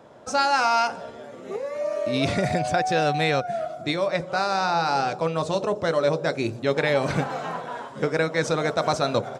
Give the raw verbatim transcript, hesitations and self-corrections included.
Y tacho, Dios mío, Dios está con nosotros, pero lejos de aquí, yo creo. Yo creo que eso es lo que está pasando.